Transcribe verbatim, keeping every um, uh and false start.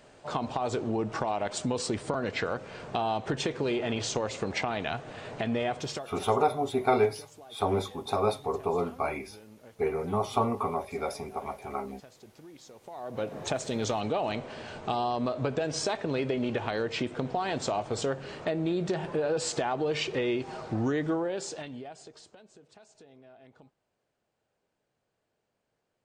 composite wood products, mostly furniture, uh, particularly any sourced from China, and they have to start. Sus obras musicales son escuchadas por todo el país, pero no son conocidas internacionalmente. So far, but testing is ongoing. Um, but then, secondly, they need to hire a chief compliance officer and need to establish a rigorous and yes, expensive testing uh, and compliance.